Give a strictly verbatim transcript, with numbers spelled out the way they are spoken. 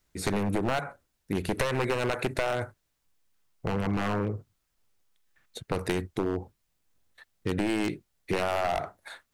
di Senin Jumat ya kita yang megang anak kita, mau nggak mau seperti itu. Jadi ya